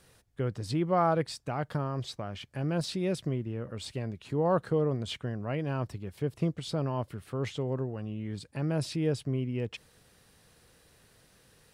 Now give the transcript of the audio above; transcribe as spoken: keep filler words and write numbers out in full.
Go to zbiotics.com slash MSCS Media or scan the Q R code on the screen right now to get fifteen percent off your first order when you use M S C S Media.